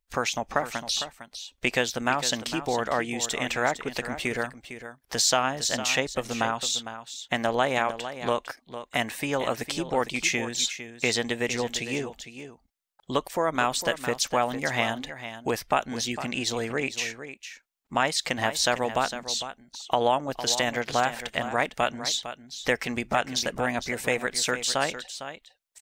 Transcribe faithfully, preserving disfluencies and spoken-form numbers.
Personal preference. Personal preference. Because the mouse because and the keyboard mouse and are used to interact, used to with, the interact with the computer, the size, the size and shape of the, mouse, of the mouse, and the layout, and the layout look, look, and feel and of the feel keyboard, of the you, keyboard choose you choose is individual, is individual to, you. to you. Look for a mouse that fits that well fits in your hand, well in your hand with buttons with you can easily you can reach. Easily reach. Mice can have, Mice several, can have buttons. several buttons. Along with the Along standard, with the standard left, left and right buttons, right buttons, there can be buttons can be that bring up your favorite, your favorite search site, site